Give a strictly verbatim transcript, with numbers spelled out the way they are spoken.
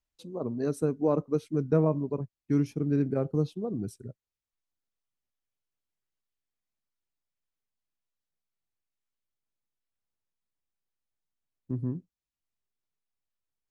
var mı? Ya sen bu arkadaşımla devamlı olarak görüşürüm dediğin bir arkadaşın var mı mesela? Hı hı.